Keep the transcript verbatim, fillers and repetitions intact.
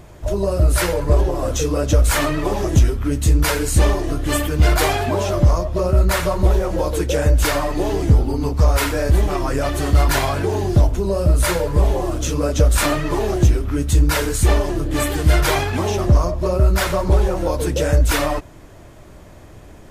Kapıları zorlama, açılacak sanma. Açık ritimleri saldık, üstüne bakma. Şakakların adamaya batı kent yağmur. Yolunu kaybetme, hayatına malum. Kapıları zorlama, açılacak sanma. Açık ritimleri saldık, üstüne bakma. Şakakların adamaya batı kent yağmur.